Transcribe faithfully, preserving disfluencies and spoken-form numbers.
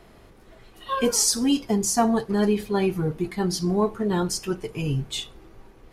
Its sweet and somewhat nutty flavor becomes more pronounced with age.